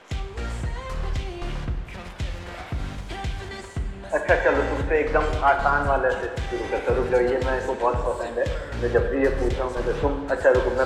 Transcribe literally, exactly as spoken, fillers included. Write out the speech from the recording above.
अच्छा चलो तुमसे एकदम आसान वाले से शुरू करता हूँ। रुक जाओ, ये मेरे को बहुत पसंद है, मैं जब भी ये पूछा हूँ मैं तो तुम अच्छा रुको मैं